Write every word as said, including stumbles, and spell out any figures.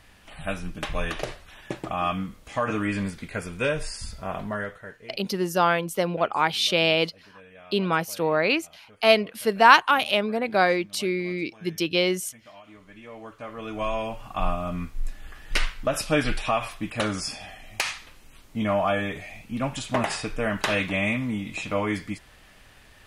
hasn't been played. Um, part of the reason is because of this, uh, Mario Kart eight. Into the zones than what I shared in my stories. And for that, I am going to go to the Diggers. I think the audio video worked out really well. Um, Let's Plays are tough because, you know, I you don't just want to sit there and play a game. You should always be...